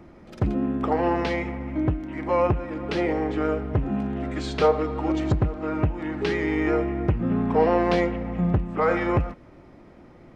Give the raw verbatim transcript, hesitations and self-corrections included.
Come on me, leave all of your things, yeah. We can stop at Gucci, stop at Louis V, yeah. Come on me, fly you up.